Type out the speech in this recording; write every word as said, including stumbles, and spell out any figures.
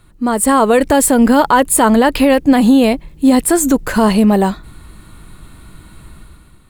माझा आवडता संघ आज चांगला खेळत नाहीये याचंच दुःख आहे मला.